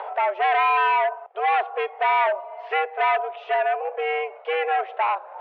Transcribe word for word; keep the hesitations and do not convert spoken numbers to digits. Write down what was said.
Hospital Geral do Hospital Central do Quixeramobim, que não está